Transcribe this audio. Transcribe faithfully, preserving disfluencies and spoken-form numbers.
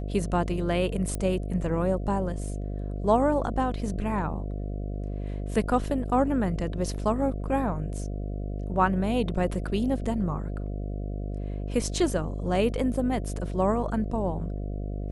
His body lay in state in the royal palace, laurel about his brow, the coffin ornamented with floral crowns, one made by the Queen of Denmark. His chisel laid in the midst of laurel and palm,